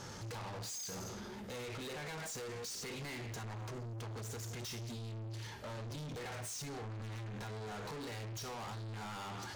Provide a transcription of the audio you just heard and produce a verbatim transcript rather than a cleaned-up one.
caos, e le ragazze sperimentano appunto questa specie di uh, liberazione dal collegio alla